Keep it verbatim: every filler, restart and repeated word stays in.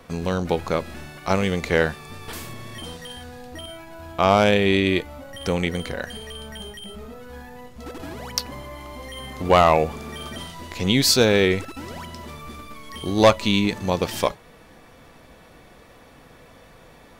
and learn bulk up. I don't even care. I don't even care. Wow. Can you say lucky motherfucker?